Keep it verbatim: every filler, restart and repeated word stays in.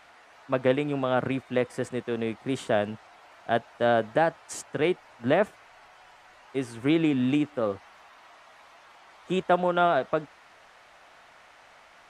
magaling yung mga reflexes nito ni Christian. At uh, that straight left is really lethal. Kita mo na, pag